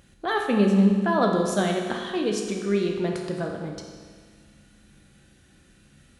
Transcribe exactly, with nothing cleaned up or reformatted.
Laughing is an infallible sign of the highest degree of mental development.